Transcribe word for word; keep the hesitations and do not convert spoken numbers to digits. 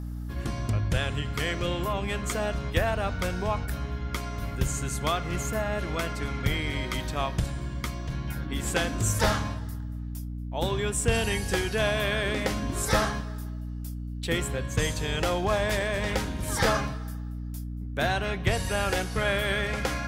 But then he came along and said, "Get up and walk." This is what he said when to me he talked. He said, "Stop all your sinning today. Stop, chase that Satan away. Stop, better get down and pray.